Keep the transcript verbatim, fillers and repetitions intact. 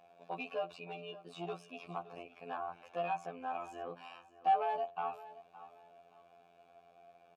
Obvyklé příjmení z židovských matrik, na která jsem narazil, Eller a